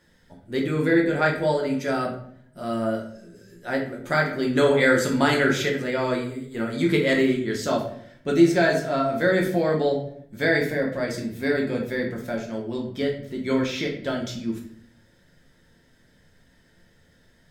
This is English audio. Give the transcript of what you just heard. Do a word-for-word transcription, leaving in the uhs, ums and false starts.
They do a very good, high-quality job. Uh, I practically no error, some minor shit like, oh, you, you know, you can edit it yourself. But these guys, uh, very affordable, very fair pricing, very good, very professional, will get the, your shit done to you